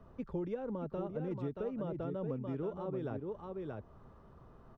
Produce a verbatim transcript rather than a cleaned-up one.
ખોડિયાર માતા અને જેતઈ માતાના મંદિરો આવેલા આવેલા